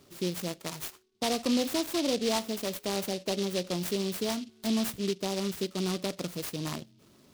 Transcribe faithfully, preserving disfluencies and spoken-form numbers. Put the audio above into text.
decirse acá. Para conversar sobre viajes a estados alternos de conciencia, hemos invitado a un psiconauta profesional.